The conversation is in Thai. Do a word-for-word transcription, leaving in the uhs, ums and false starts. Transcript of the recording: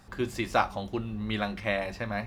คือศีรษะของคุณมีรังแคใช่ไหม